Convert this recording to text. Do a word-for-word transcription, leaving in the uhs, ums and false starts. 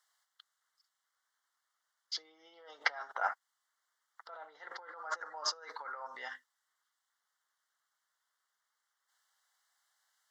Sí, me encanta. Para mí es el pueblo más hermoso de Colombia.